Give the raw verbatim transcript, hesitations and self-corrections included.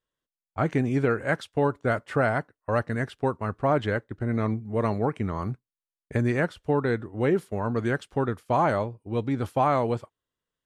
I can either export that track or I can export my project, depending on what I'm working on. And the exported waveform or the exported file will be the file with